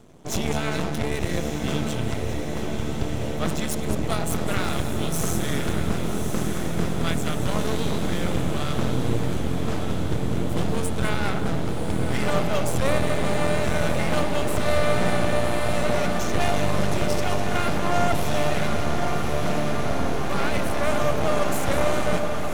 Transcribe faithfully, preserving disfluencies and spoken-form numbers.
Diário querer pedir, faz desculpas pra você, mas adoro o meu amor. Vou mostrar, e eu vou ser, e eu vou ser cheio de chão pra você, mas eu vou ser.